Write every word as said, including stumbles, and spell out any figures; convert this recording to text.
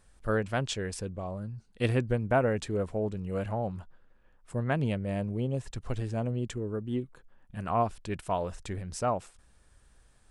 Peradventure, said Balin, it had been better to have holden you at home. For many a man weeneth to put his enemy to a rebuke, and oft it falleth to himself.